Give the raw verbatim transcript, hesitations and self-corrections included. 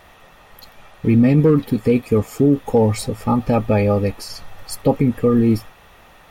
Remember to take your full course of antibiotics, stopping early